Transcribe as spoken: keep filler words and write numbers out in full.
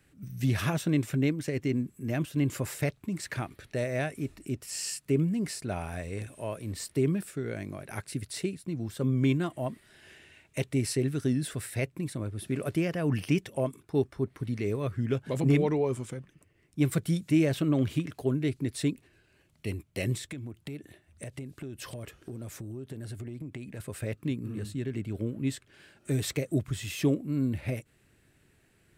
Vi har sådan en fornemmelse af, at det er nærmest sådan en forfatningskamp. Der er et, et stemningsleje og en stemmeføring og et aktivitetsniveau, som minder om, at det er selve rigets forfatning, som er på spil. Og det er der jo lidt om på, på, på de lavere hylder. Hvorfor bruger Nem- du ordet forfatning? Jamen, fordi det er sådan nogle helt grundlæggende ting. Den danske model, er den blevet trådt under fod. Den er selvfølgelig ikke en del af forfatningen. Mm. Jeg siger det lidt ironisk. Øh, skal oppositionen have